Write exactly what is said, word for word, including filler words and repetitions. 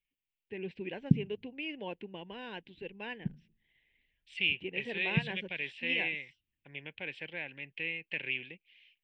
te lo estuvieras haciendo tú mismo, a tu mamá, a tus hermanas, si Sí, tienes eso, eso hermanas, me a tus tías. parece, a mí me parece realmente terrible.